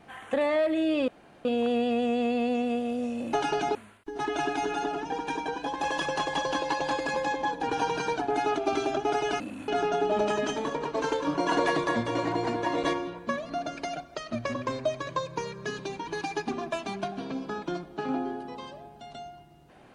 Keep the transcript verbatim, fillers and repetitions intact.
Treli.